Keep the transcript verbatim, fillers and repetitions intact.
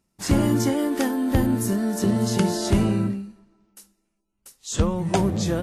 简简单单，仔仔细细，守护着。